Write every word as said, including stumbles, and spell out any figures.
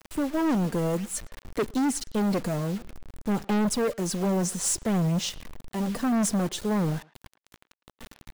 For woolen goods, the East indigo will answer as well as the Spanish and comes much lower.